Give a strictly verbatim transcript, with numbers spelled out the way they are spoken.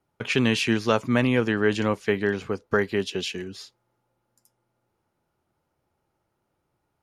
Production issues left many of the original figures with breakage issues.